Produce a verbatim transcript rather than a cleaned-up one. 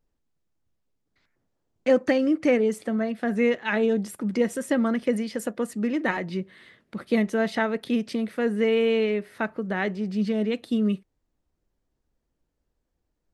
Eu tenho interesse também em fazer. Aí eu descobri essa semana que existe essa possibilidade. Porque antes eu achava que tinha que fazer faculdade de engenharia química.